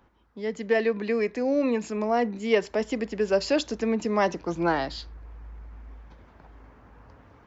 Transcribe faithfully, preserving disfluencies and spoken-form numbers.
Я тебя люблю, и ты умница, молодец. Спасибо тебе за все, что ты математику знаешь.